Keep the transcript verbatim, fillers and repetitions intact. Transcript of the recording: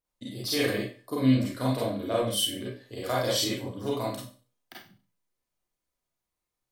et Thierré, commune du canton de Laon Sud, est rattachée au nouveau canton.